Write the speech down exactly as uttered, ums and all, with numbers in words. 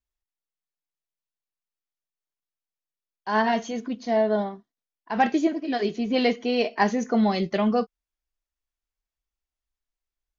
Ah, sí he escuchado. Aparte siento que lo difícil es que haces como el tronco.